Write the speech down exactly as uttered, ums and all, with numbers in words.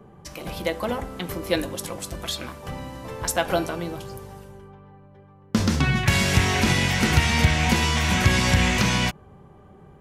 que elegir el color en función de vuestro gusto personal. Hasta pronto, amigos.